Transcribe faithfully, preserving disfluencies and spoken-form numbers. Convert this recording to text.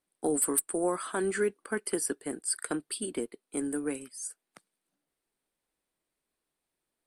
Over four hundred participants competed in the race.